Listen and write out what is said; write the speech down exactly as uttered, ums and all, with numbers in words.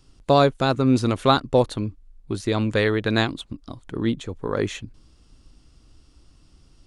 Five fathoms and a flat bottom was the unvaried announcement after each operation.